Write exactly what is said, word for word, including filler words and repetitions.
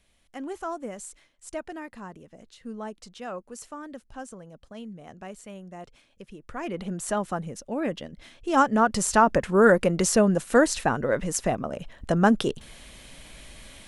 And with all this, Stepan Arkadyevitch, who liked to joke, was fond of puzzling a plain man by saying that, if he prided himself on his origin, he ought not to stop at Rurik and disown the first founder of his family, the monkey.